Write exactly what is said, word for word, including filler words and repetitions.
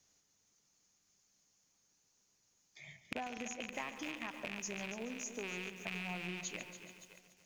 Well, this exactly happens in an old story from Norwegia.